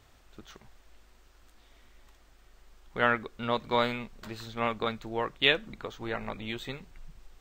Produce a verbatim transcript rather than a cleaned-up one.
to true. We are not going, this is not going to work yet because we are not using